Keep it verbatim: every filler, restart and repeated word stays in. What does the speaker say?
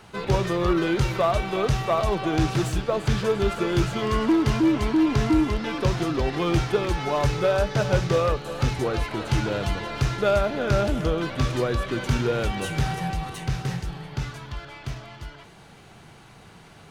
Comme les femmes parlent, je suis parti je ne sais où, n'étant que l'ombre de moi-même. Dis-toi est-ce que tu l'aimes, même, dis-toi est-ce que tu l'aimes.